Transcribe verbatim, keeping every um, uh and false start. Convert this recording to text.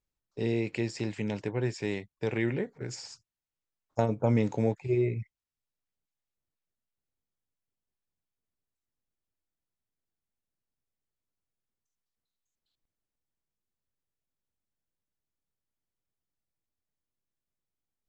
eh, que si el final te parece terrible, pues ta- también como que,